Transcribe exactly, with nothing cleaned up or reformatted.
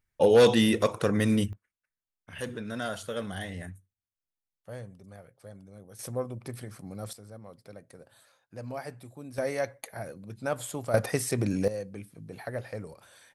قواضي اكتر مني. احب ان انا اشتغل معاه يعني. فاهم دماغك فاهم دماغك، بس برضو بتفرق في المنافسة زي ما قلت لك كده. لما واحد يكون زيك ه- بتنافسه، فهتحس بال... بال... بالحاجة الحلوة.